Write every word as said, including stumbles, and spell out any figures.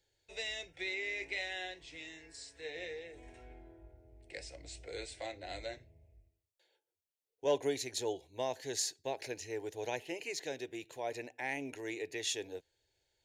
Than big engine stick. Guess I'm a Spurs fan now then. Well, greetings all. Marcus Buckland here with what I think is going to be quite an angry edition of